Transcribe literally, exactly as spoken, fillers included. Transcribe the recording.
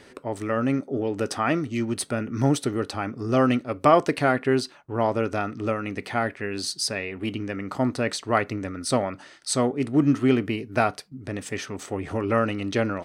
of learning all the time. You would spend most of your time learning about the characters rather than learning the characters, say, reading them in context, writing them, and so on. So it wouldn't really be that beneficial for your learning in general.